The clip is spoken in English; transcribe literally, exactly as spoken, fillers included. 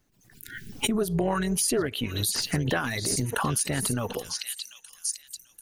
He was born in Syracuse and died in Constantinople.